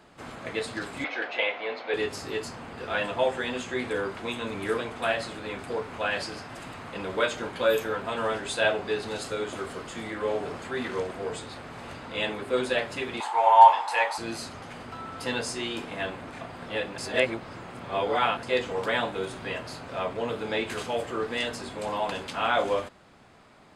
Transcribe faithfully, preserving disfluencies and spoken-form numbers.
I guess, your future champions, but it's it's uh, in the halter industry, their weanling and yearling classes are the important classes. In the Western Pleasure and Hunter Under Saddle business, those are for two-year-old and three-year-old horses. And with those activities going on in Texas, Tennessee, and in uh, we're on schedule around those events. Uh, one of the major halter events is going on in Iowa